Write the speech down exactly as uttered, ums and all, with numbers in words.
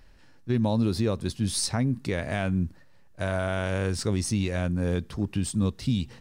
Det vil med andre å si at hvis du senker en, eh, skal vi si en to tusen og ti